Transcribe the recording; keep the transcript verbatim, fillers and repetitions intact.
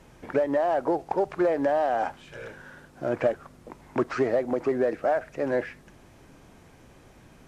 Glená, go cop glená. Tak moet je zeggen, moet je wel vechten.